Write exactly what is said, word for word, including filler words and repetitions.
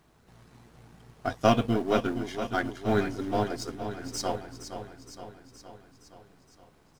I thought about whether we should hang coins and models in mine and so on.